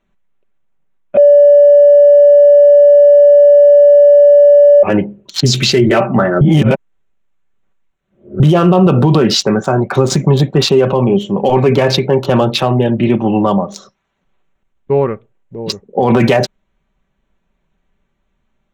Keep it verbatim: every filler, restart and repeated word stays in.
Hani hiçbir şey yapmayan. Bir yandan da bu da işte mesela hani klasik müzikte şey yapamıyorsun. Orada gerçekten keman çalmayan biri bulunamaz. Doğru. Doğru. İşte orada gerçekten